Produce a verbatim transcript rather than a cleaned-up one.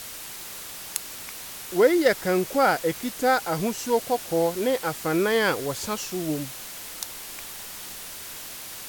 We ye kanko a ekita ahosuo kokko ne afanan a wosaso wom.